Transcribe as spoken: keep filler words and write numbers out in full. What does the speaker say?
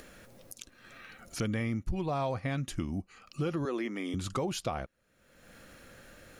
The name Pulau Hantu literally means ghost island.